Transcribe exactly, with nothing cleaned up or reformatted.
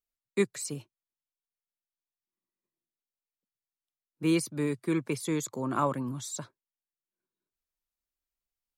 Yksi. Visby kylpi syyskuun auringossa.